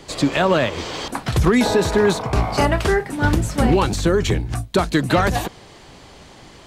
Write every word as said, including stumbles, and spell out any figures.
To L A. Three sisters. Jennifer, come on this way. One surgeon. Doctor Garth.